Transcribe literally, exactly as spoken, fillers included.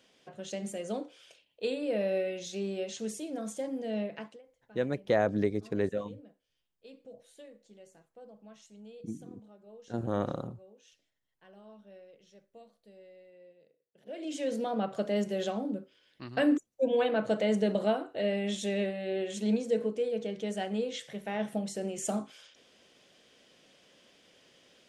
la prochaine saison. Et euh, j'ai, je suis aussi une ancienne euh, athlète या मैं cab paralympique लेके en चले जाऊं escrime. Et pour ceux qui ne le savent pas, donc moi je suis née sans bras gauche et sans jambe हाँ gauche. Alors euh, je porte euh, religieusement ma prothèse de jambe, Mhm. un petit peu moins ma prothèse de bras. Euh, je, je l'ai mise de côté il y a quelques années. Je préfère fonctionner sans.